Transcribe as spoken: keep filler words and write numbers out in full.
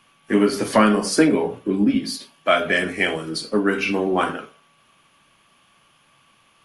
It was the final single released by Van Halen's original lineup.